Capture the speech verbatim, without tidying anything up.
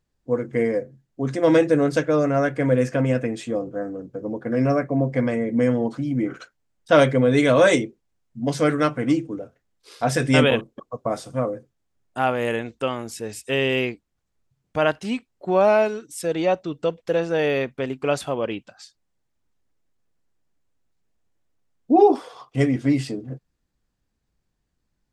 porque últimamente no han sacado nada que merezca mi atención realmente, como que no hay nada como que me, me motive, ¿sabes? Que me diga, hey, vamos a ver una película. Hace A tiempo ver, que no pasa, ¿sabes? a ver, entonces, eh, para ti, ¿cuál sería tu top tres de películas favoritas? Uf, qué difícil.